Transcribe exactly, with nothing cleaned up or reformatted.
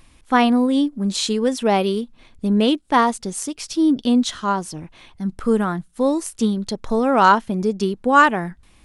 Finally, when she was ready, they made fast a sixteen-inch hawser and put on full steam to pull her off into deep water.